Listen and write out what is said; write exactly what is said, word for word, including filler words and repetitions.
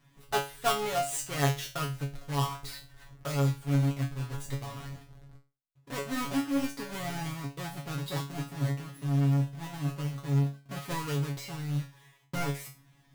a thumbnail sketch of the plot of When the Emperor Was Divine. When the Emperor Was Divine is about a Japanese American family living in Franklin before World War Two. It's